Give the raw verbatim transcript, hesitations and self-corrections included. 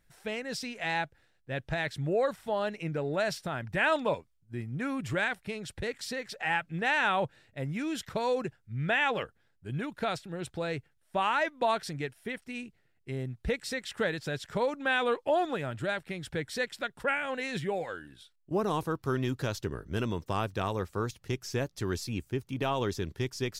fantasy app that packs more fun into less time. Download the new DraftKings Pick Six app now and use code Maller. The new customers play five bucks and get fifty in Pick Six credits. That's code Maller only on DraftKings Pick Six. The crown is yours. One offer per new customer. Minimum five dollars first pick set to receive fifty dollars in Pick Six